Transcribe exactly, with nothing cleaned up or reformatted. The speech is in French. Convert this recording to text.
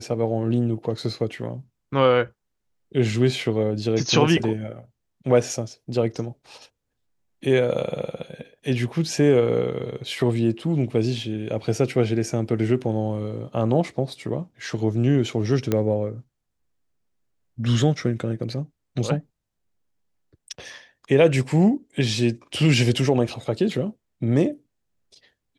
serveurs en ligne ou quoi que ce soit, tu vois. Ouais, ouais. Je jouais sur euh, Petite directement, survie, c'est les. quoi. euh, Ouais, c'est ça, c'est- directement. Et, euh, et du coup, tu sais, euh, survie et tout. Donc, vas-y, j'ai... après ça, tu vois, j'ai laissé un peu le jeu pendant euh, un an, je pense, tu vois. Je suis revenu sur le jeu, je devais avoir euh, douze ans, tu vois, une connerie comme ça. onze Ouais. ans. Et là, du coup, j'ai tout... je fais toujours Minecraft craqué, tu vois. Mais